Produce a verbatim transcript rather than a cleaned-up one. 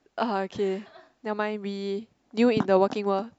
uh okay never mind we new in the working world